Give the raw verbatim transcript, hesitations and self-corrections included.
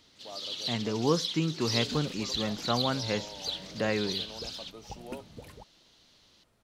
And the worst thing to happen is when someone has diarrhea.